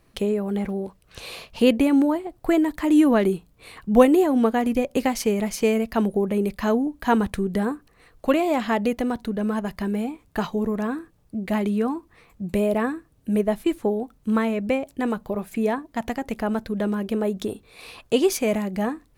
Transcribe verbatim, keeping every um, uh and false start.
keyonerwo. Hĩndĩ ĩmwe kwĩna kariũa-rĩ, mbwe nĩyaumagarire ĩgaceracere kamũgũnda-inĩ kau ka matunda kũrĩa yahandĩte matunda ma thakame, kahũrũra, ngario, mbera, mĩthabibũ, maembe na makorobia gatagatĩ ka matunda mangĩ maingĩ. Ĩgĩceranga